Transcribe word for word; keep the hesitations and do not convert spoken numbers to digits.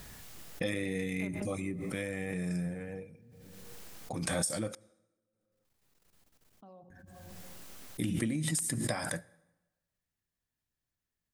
آه تمام. طيب آه كنت هسألك، اه. البلاي ليست بتاعتك